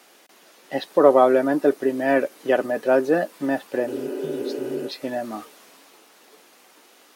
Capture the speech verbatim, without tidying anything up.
És probablement el primer llargmetratge amb premis del cinema.